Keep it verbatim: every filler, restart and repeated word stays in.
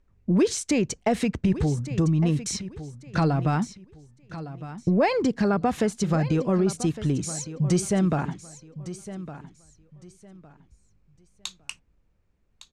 Which state Efik people state dominate? Efik people Calabar. Calabar. When the Calabar festival when they the always Calabar take place? December. December. December. December.